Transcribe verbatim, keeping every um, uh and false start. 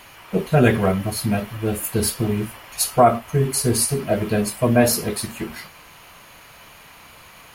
The telegram was met with disbelief, described pre-existing evidence for mass execution.